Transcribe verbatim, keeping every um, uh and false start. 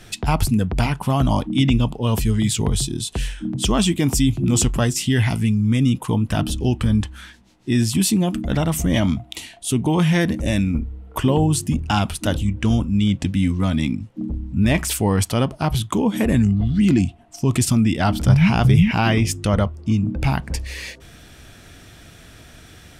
apps in the background are eating up all of your resources. So as you can see, no surprise here, having many Chrome tabs opened is using up a lot of RAM. So go ahead and close the apps that you don't need to be running. Next, for startup apps, go ahead and really focus on the apps that have a high startup impact.